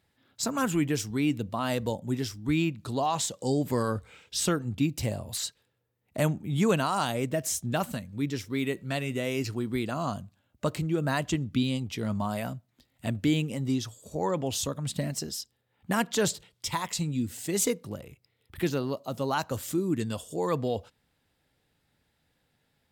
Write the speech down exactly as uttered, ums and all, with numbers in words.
Sometimes we just read the Bible, we just read, gloss over certain details. And you and I, that's nothing. We just read it many days, we read on. But can you imagine being Jeremiah and being in these horrible circumstances? Not just taxing you physically because of the lack of food and the horrible